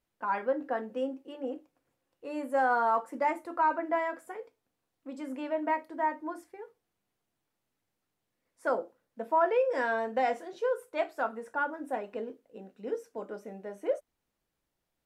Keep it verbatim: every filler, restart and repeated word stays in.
carbon content in it is uh, oxidized to carbon dioxide, which is given back to the atmosphere. So, the following, uh, the essential steps of this carbon cycle includes photosynthesis,